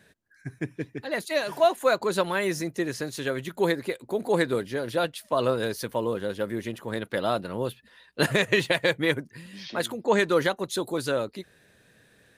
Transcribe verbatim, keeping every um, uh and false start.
Aliás, qual foi a coisa mais interessante que você já viu de corredor, que com corredor, já já te falando, você falou, já já viu gente correndo pelada na USP? Já é meio mas com corredor já aconteceu coisa que